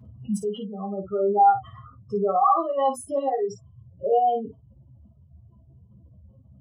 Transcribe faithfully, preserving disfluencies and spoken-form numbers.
and taking all my clothes out to go all the way upstairs. And